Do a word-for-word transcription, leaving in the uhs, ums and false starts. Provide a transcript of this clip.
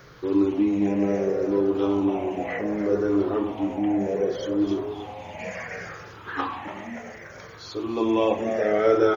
ونبينا مولانا محمدا عبده ورسوله صلى الله تعالى